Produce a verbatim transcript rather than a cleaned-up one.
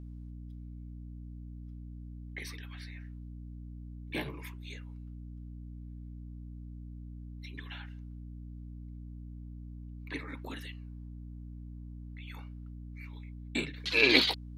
¿Qué se le va a hacer? Ya no lo subieron. Sin llorar. Pero recuerden que yo soy el...